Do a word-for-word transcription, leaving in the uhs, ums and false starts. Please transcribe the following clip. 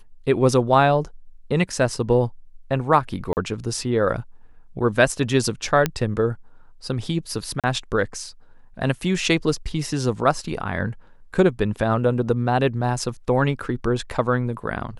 It was a wild, inaccessible, and rocky gorge of the Sierra, where vestiges of charred timber, some heaps of smashed bricks, and a few shapeless pieces of rusty iron could have been found under the matted mass of thorny creepers covering the ground.